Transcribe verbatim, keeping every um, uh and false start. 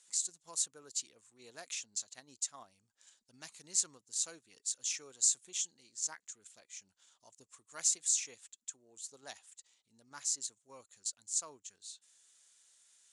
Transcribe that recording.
Thanks to the possibility of re-elections at any time, the mechanism of the Soviets assured a sufficiently exact reflection of the progressive shift towards the left in the masses of workers and soldiers.